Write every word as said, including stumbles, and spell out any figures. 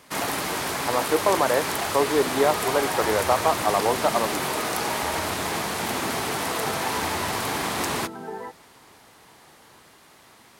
En el seu palmarès sols hi havia una victòria d'etapa a la Volta a Belize.